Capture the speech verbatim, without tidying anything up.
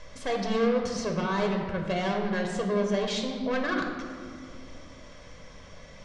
this ideal to survive and prevail in our civilization or not?